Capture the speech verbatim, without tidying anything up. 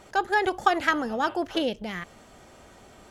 ก็เพื่อนทุกคนทำเหมือนกับว่ากูผิดอ่ะ